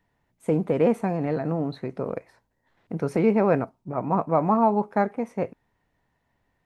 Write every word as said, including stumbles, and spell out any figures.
se interesan en el anuncio y todo eso. Entonces yo dije, bueno, vamos, vamos a buscar que se,